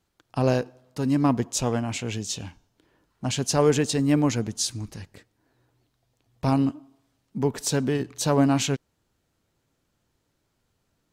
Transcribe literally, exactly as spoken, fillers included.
Ale to nie ma być całe nasze życie. Nasze całe życie nie może być smutek. Pan Bóg chce, by całe nasze